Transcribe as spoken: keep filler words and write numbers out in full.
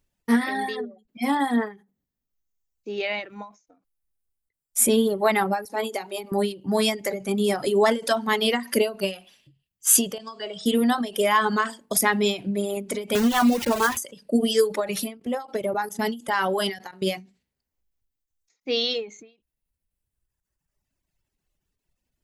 en Ah, vivo. mirá. Sí, era hermoso. Sí, bueno, Bugs Bunny también muy, muy entretenido. Igual de todas maneras creo que si tengo que elegir uno me quedaba más, o sea, me, me entretenía mucho más Scooby-Doo, por ejemplo, pero Bugs Bunny estaba bueno también. Sí, sí,